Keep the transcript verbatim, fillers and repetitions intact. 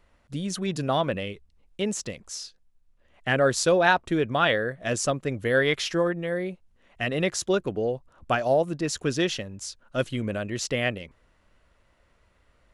These we denominate instincts, and are so apt to admire as something very extraordinary and inexplicable by all the disquisitions of human understanding.